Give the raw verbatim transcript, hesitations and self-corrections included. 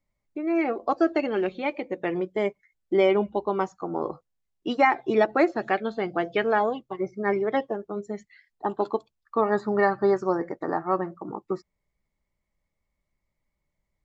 Tiene otra tecnología que te permite leer un poco más cómodo. Y ya, y la puedes sacar, no sé, en cualquier lado y parece una libreta, entonces tampoco corres un gran riesgo de que te la roben como tú.